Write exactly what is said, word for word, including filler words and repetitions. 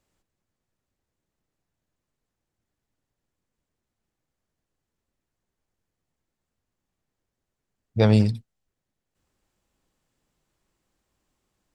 جميل.